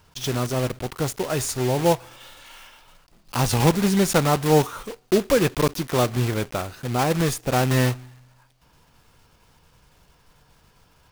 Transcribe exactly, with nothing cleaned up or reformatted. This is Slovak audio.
ešte na záver podcastu aj slovo a zhodli sme sa na dvoch úplne protikladných vetách. Na jednej strane